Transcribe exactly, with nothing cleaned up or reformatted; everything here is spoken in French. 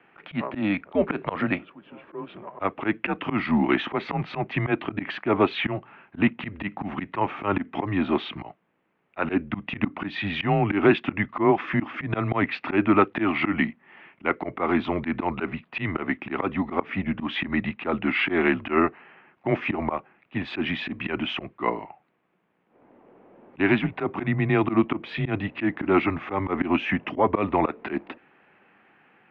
qui était complètement gelé. Après quatre jours et soixante centimètres d'excavation, l'équipe découvrit enfin les premiers ossements. À l'aide d'outils de précision, les restes du corps furent finalement extraits de la terre gelée. La comparaison des dents de la victime avec les radiographies du dossier médical de Cher Elder confirma qu'il s'agissait bien de son corps. Les résultats préliminaires de l'autopsie indiquaient que la jeune femme avait reçu trois balles dans la tête.